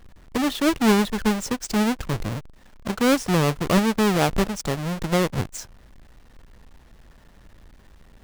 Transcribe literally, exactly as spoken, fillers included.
In the short years between sixteen and twenty, a girl's love will undergo rapid and steady developments.